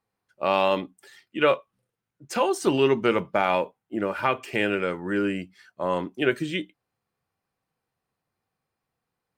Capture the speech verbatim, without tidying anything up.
Um, you know, tell us a little bit about, you know, how Canada really, um, you know, because you,